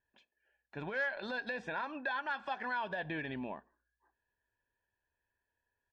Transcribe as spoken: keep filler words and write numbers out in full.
Because we're, listen, I'm, I'm not fucking around with that dude anymore.